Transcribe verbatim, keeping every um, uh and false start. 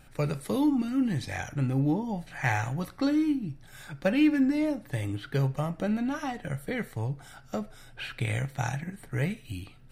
for the full moon is out and the wolves howl with glee. But even then things go bump in the night are fearful of Scare Fighter three.